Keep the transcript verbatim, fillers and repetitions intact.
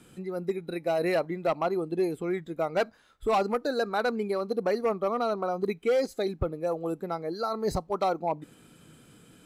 செஞ்சு வந்துகிட்டு இருக்காரு அப்படின்ற மாதிரி வந்துட்டு சொல்லிட்டு இருக்காங்க. ஸோ அது மட்டும் இல்லை மேடம், நீங்கள் வந்துட்டு பைல் பண்ணுறாங்க, நான் மேலே வந்துட்டு கேஸ் ஃபைல் பண்ணுங்கள், உங்களுக்கு நாங்கள் எல்லாருமே சப்போர்ட்டாக இருக்கோம் அப்படி